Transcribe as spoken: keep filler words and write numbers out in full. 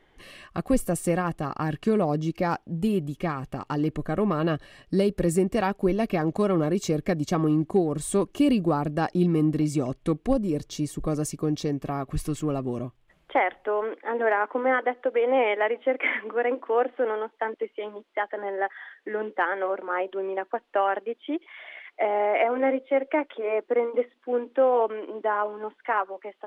A questa serata archeologica dedicata all'epoca romana, lei presenterà quella che è ancora una ricerca, diciamo, in corso che riguarda il Mendrisiotto. Può dirci su cosa si concentra questo suo lavoro? Certo, allora come ha detto bene la ricerca è ancora in corso nonostante sia iniziata nel lontano ormai duemilaquattordici. Eh, è una ricerca che prende spunto da uno scavo che è